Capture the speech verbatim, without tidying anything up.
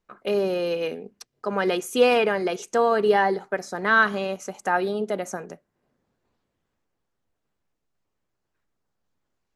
eh, cómo la hicieron, la historia, los personajes, está bien interesante.